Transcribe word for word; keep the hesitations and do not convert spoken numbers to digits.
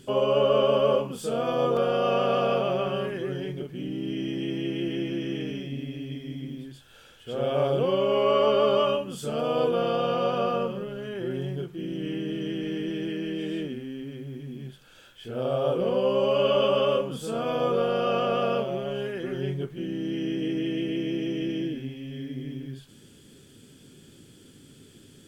Om Salam, bring peace. Shalom Salam, bring peace. Shalom Salam, bring peace.